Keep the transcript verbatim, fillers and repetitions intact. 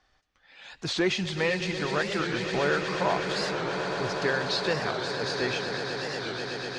The station's managing director is Blair Crofts, with Darren Stenhouse as station.